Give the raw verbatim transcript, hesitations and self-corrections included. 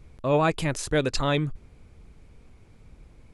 Oh, I can't spare the time.